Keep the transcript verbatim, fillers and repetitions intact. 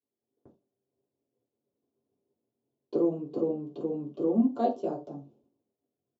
Трум-трум-трум-трум котята.